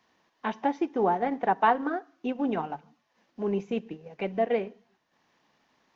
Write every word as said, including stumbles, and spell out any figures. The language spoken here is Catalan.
Està situada entre Palma i Bunyola, municipi, aquest darrer,